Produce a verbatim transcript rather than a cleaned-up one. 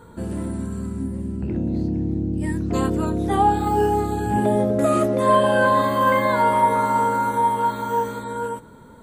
You never know.